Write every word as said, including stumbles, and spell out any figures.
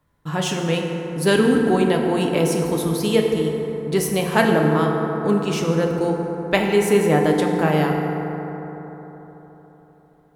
حشر میں ضرور کوئی نہ کوئی ایسی خصوصیت تھی جس نے ہر لمحہ ان کی شہرت کو پہلے سے زیادہ چمکایا۔